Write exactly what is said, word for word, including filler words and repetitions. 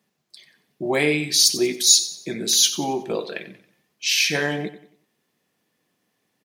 Wei sleeps in the school building, sharing